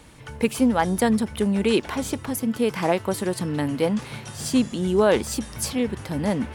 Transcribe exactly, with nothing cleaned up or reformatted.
백신 완전 접종률이 팔십 퍼센트에 달할 것으로 전망된 십이월 십칠일부터는